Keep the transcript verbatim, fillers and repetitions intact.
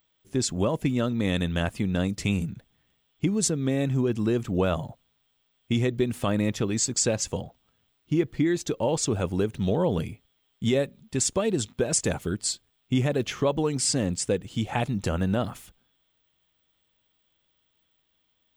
This wealthy young man in Matthew nineteen, he was a man who had lived well. He had been financially successful. He appears to also have lived morally. Yet, despite his best efforts, he had a troubling sense that he hadn't done enough.